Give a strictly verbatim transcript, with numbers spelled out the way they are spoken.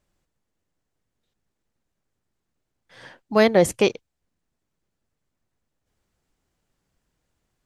Bueno, es que